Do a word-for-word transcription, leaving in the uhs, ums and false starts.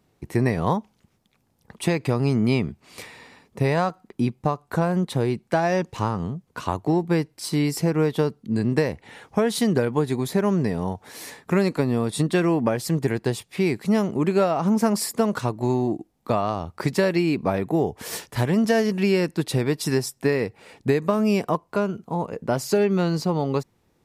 드네요. 최경희님, 대학 입학한 저희 딸 방 가구 배치 새로 해줬는데 훨씬 넓어지고 새롭네요. 그러니까요, 진짜로 말씀드렸다시피 그냥 우리가 항상 쓰던 가구가 그 자리 말고 다른 자리에 또 재배치됐을 때 내 방이 약간 어, 낯설면서 뭔가